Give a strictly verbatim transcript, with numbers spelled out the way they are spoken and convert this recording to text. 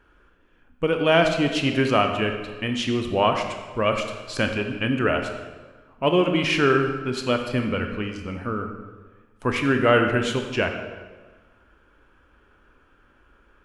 But at last he achieved his object, and she was washed, brushed, scented, and dressed, although to be sure this left him better pleased than her, for she regarded her silk jacket